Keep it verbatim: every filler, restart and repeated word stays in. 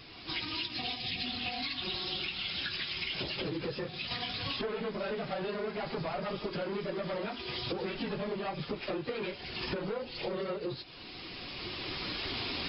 तरीके से। तो इसमें बनाने का फायदा होगा कि आपको बार बार उसको टर्न नहीं करना पड़ेगा, तो एक ही दफा में जब आप उसको पलटेंगे तो वो उस